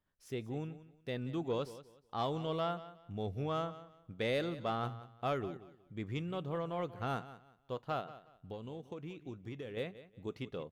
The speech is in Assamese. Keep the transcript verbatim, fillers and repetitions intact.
চেগুন, তেন্দুগছ, আওনলা, মহুৱা, বেল, বাঁহ আৰু বিভিন্ন ধৰণৰ ঘাঁহ তথা বনৌষধি উদ্ভিদেৰে গঠিত।